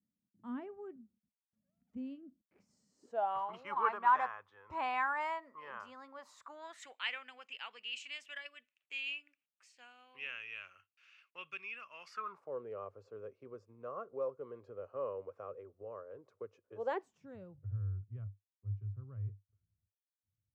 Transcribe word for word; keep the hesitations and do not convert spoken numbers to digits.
I would think so. You would I'm not imagine. a parent yeah. dealing with school, so I don't know what the obligation is, but I would think so. Yeah, yeah. Well, Benita also informed the officer that he was not welcome into the home without a warrant, which is... Well, that's true. Her, yeah, which is her right.